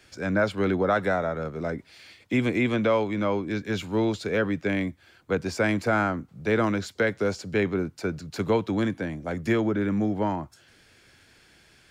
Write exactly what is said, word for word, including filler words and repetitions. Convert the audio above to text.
And that's really what I got out of it. Like, even even though, you know, it's, it's rules to everything, but at the same time, they don't expect us to be able to, to, to go through anything, like deal with it and move on.